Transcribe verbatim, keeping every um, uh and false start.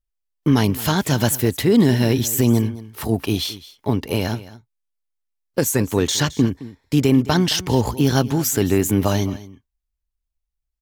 »Mein Vater, was für Töne höre ich singen?« frug ich, und er: »Es sind wohl Schatten, die den Bannspruch ihrer Buße lösen wollen.«